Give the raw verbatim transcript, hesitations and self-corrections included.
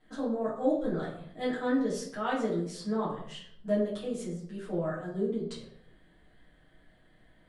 more openly and undisguisedly snobbish than the cases before alluded to.